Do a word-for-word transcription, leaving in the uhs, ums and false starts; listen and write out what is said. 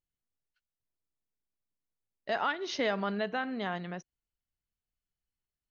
E aynı şey ama neden yani mesela?